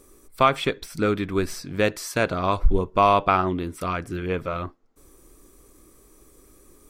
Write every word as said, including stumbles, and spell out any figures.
Five ships loaded with red cedar were bar-bound inside the river.